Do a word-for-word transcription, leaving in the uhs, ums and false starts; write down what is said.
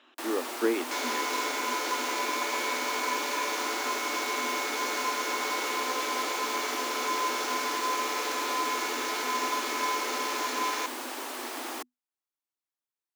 You're afraid, Smith.